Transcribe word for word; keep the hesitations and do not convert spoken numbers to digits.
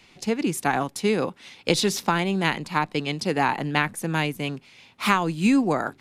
activity style too. It's just finding that and tapping into that and maximizing how you work.